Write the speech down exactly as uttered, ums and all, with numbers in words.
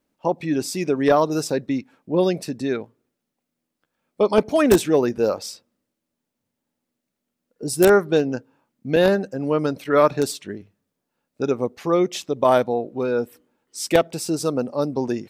help you to see the reality of this, I'd be willing to do. But my point is really this, is there have been men and women throughout history that have approached the Bible with skepticism and unbelief.